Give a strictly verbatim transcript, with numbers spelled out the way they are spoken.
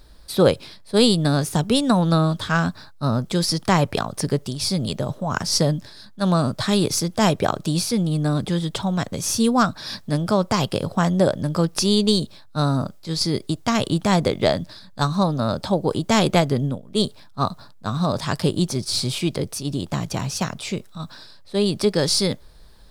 岁，所以呢 Sabino 呢他呃就是代表这个迪士尼的化身，那么他也是代表迪士尼呢就是充满了希望，能够带给欢乐，能够激励呃就是一代一代的人，然后呢透过一代一代的努力啊、呃，然后他可以一直持续的激励大家下去啊，所以这个是